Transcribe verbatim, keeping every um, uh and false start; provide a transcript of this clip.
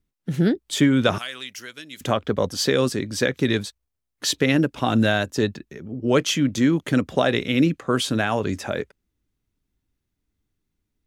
mm-hmm. to the highly driven. You've talked about the sales executives. Expand upon that. It, what you do can apply to any personality type.